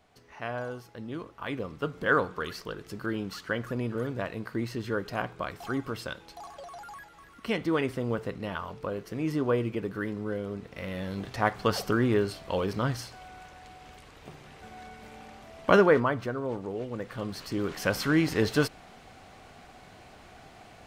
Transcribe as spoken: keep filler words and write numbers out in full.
has a new item, the Barrel Bracelet. It's a green strengthening rune that increases your attack by three percent. You can't do anything with it now, but it's an easy way to get a green rune, and attack plus three is always nice. By the way, my general rule when it comes to accessories is just